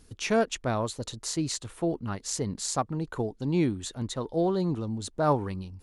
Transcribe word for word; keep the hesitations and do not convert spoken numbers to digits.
The church bells that had ceased a fortnight since suddenly caught the news until all England was bell-ringing.